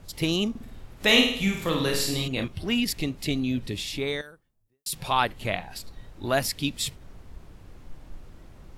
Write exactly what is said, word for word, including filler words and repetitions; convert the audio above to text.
team. Thank you for listening, and please continue to share this podcast. Let's keep spreading